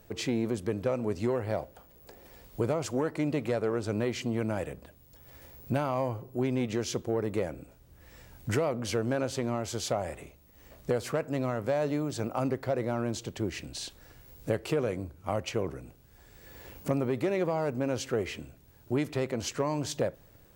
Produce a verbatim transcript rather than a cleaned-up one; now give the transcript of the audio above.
achieve has been done with your help, with us working together as a nation united. Now we need your support again. Drugs are menacing our society. They're threatening our values and undercutting our institutions. They're killing our children. From the beginning of our administration, we've taken strong steps